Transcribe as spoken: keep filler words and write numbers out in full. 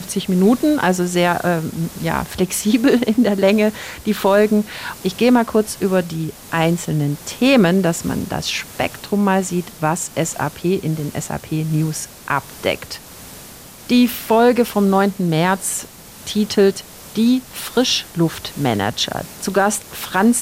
fünfzig Minuten, also sehr ähm, ja, flexibel in der Länge, die Folgen. Ich gehe mal kurz über die einzelnen Themen, dass man das Spektrum mal sieht, was S A P in den S A P News abdeckt. Die Folge vom neunten März titelt Die Frischluftmanager. Zu Gast Franz